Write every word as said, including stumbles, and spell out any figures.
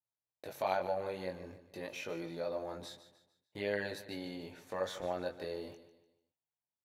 to five only and didn't show you the other ones. Here is the first one that they